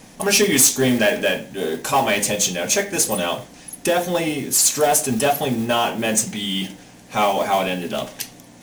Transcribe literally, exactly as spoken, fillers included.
I'm going to show you a scream that, that uh, caught my attention. Now check this one out. Definitely stressed and definitely not meant to be how, how it ended up.